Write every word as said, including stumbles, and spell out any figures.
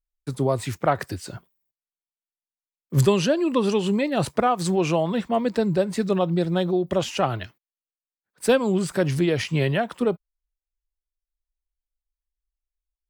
sytuacji w praktyce. W dążeniu do zrozumienia spraw złożonych mamy tendencję do nadmiernego upraszczania. Chcemy uzyskać wyjaśnienia, które